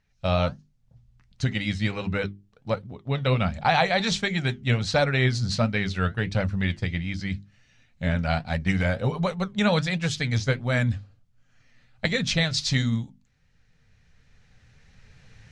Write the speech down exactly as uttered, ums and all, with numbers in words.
Uh, took it easy a little bit. What, what don't I? I? I just figured that, you know, Saturdays and Sundays are a great time for me to take it easy, and uh, I do that. But, but, you know, what's interesting is that when I get a chance to